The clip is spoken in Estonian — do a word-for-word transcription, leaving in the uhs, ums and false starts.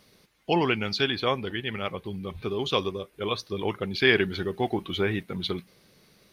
Oluline on sellise andega inimene ära tunda, teda usaldada ja lasta tal organiseerimisega koguduse ehitamisel.